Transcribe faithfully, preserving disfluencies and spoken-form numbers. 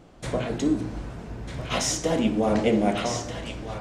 What I do. I study while I'm in my car.